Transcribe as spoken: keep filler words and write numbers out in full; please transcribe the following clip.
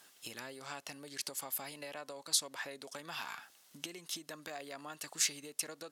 ilaa iyo haatan ma jirto faahfaahin dheeraad oo ka soo baxday duqeymaha gelinkii dambe ayaa maanta ku shahiday tiro dad